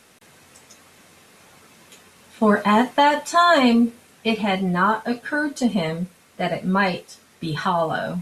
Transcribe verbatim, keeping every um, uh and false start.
For at that time it had not occurred to him that it might be hollow.